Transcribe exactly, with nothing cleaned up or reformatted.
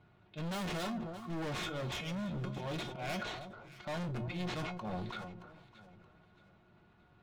The ninja, who was searching the boy's bags, found the piece of gold.